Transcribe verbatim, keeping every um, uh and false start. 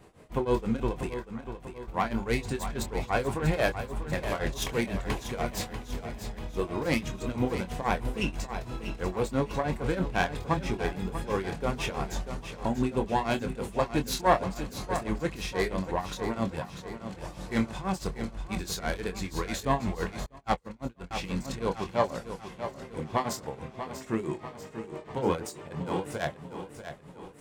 Below the middle of the ear, Ryan raised his pistol high overhead and fired straight into its guts. Though the range was no more than five feet, there was no clank of impact punctuating the flurry of gunshots, only the whine of deflected slugs as they ricocheted on the rocks around him. Impossible, he decided as he raced onward, out from under the machine's tail propeller. Impossible, true. Bullets had no effect.